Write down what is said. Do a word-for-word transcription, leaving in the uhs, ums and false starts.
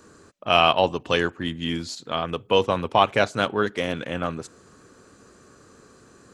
uh, all the player previews on the both on the podcast network and and on the